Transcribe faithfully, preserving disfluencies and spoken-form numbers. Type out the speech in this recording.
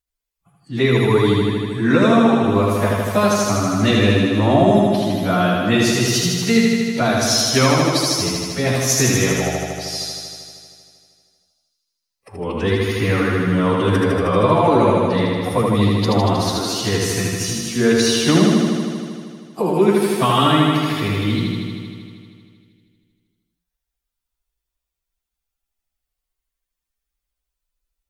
L'héroïne Laure doit faire face à un événement qui va nécessiter patience et persévérance. Pour décrire l'humeur de Laure lors des premiers temps associés à cette situation, Ruffin écrit: